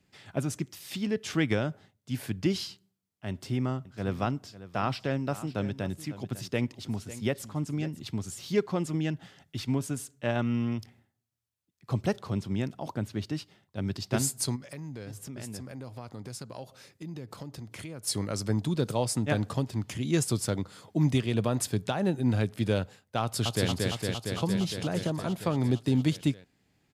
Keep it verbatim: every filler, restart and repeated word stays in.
Also es gibt viele Trigger, die für dich ein Thema relevant darstellen lassen, damit deine Zielgruppe sich denkt, ich muss es jetzt konsumieren, ich muss es hier konsumieren, ich muss es ähm, komplett konsumieren, auch ganz wichtig, damit ich dann bis zum Ende, bis zum Ende, bis zum Ende auch warten und deshalb auch in der Content-Kreation, also wenn du da draußen ja. deinen Content kreierst sozusagen, um die Relevanz für deinen Inhalt wieder darzustellen, komm nicht gleich am Anfang mit dem wichtigen